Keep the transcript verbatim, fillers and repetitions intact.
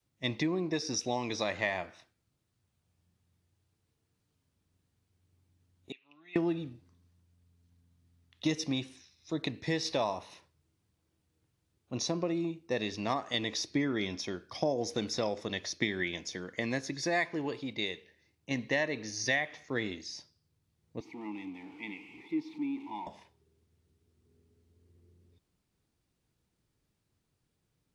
and doing this as long as I have. It really gets me freaking pissed off when somebody that is not an experiencer calls themselves an experiencer, and that's exactly what he did. And that exact phrase was thrown in there, and it pissed me off.